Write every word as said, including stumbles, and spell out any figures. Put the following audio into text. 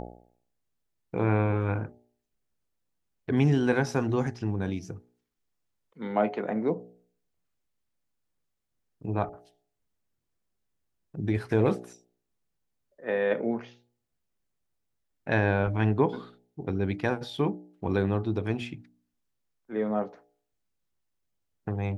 آه مين اللي رسم لوحة الموناليزا؟ مايكل أنجلو. لا. دي اختيارات. آه قول. آه فان جوخ ولا بيكاسو ولا ليوناردو دافنشي؟ ليوناردو. تمام.